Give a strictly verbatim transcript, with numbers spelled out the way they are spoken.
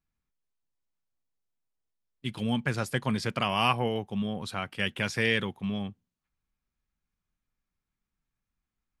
¿Y cómo empezaste con ese trabajo? ¿Cómo, o sea, qué hay que hacer o cómo?